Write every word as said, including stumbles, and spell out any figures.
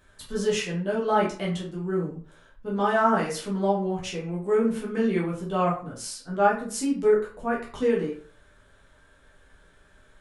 position, no light entered the room, but my eyes, from long watching, were grown familiar with the darkness, and I could see Burke quite clearly.